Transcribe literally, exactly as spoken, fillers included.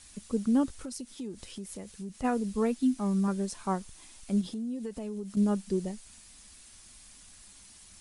I could not prosecute, he said, without breaking our mother's heart, and he knew that I would not do that.